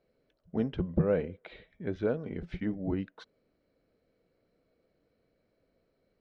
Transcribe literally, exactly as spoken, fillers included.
Winter break is only a few weeks.